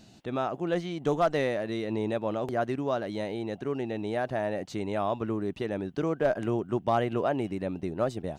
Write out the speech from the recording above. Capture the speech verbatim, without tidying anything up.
ဒီမှာအခုလက်ရှိဒုက္ခတဲ့အနေနဲ့ပေါ့နော်ရာသီဥတုကလည်းအရင်အေးနေသူတို့အနေနဲ့နေရထိုင်ရတဲ့အခြေအနေအောင်ဘယ်လိုတွေဖြစ်လဲမသိဘူးသူတို့အတွက်အလိုလိုဘာတွေလိုအပ်နေသေးလဲမသိဘူးเนาะရှင်ဗျာ